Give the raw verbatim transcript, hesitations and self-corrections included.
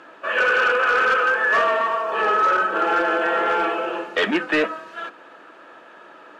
Emite